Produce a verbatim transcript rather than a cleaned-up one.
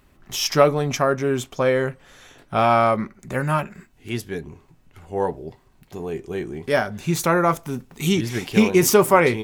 struggling Chargers player. Um, they're not. He's been horrible the late lately. Yeah, he started off the he. He's been killing. He, it's so funny.